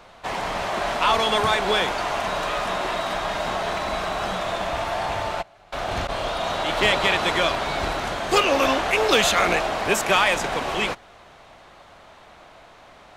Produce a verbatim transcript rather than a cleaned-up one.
Out on the right wing. He can't get it to go. Put a little English on it. This guy is a complete...